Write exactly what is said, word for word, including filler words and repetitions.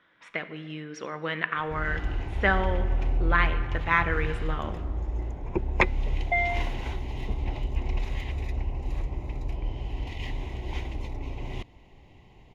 that we use, or when our cell life, the battery is low.